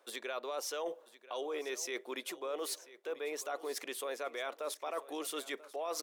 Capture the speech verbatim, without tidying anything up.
de graduação, a U N C Curitibanos também está com inscrições abertas para cursos de pós-graduação